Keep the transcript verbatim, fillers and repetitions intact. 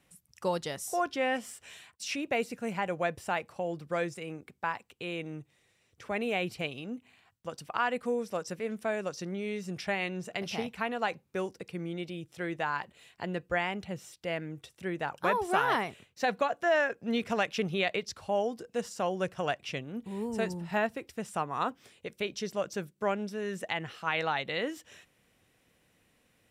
Gorgeous. Gorgeous. She basically had a website called Rose Incorporated back in twenty eighteen. Lots of articles, lots of info, lots of news and trends. And okay. she kind of like built a community through that. And the brand has stemmed through that website. Oh, right. So I've got the new collection here. It's called the Solar Collection. Ooh. So it's perfect for summer. It features lots of bronzers and highlighters.